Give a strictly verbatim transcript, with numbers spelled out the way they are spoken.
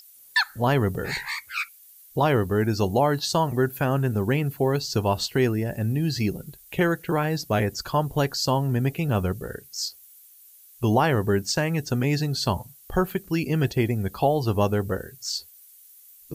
Lyrebird. Lyrebird is a large songbird found in the rainforests of Australia and New Zealand, characterized by its complex song mimicking other birds. The lyrebird sang its amazing song, perfectly imitating the calls of other birds.